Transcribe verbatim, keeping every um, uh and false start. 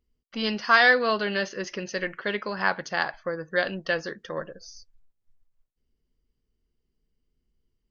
The entire wilderness is considered critical habitat for the threatened desert tortoise.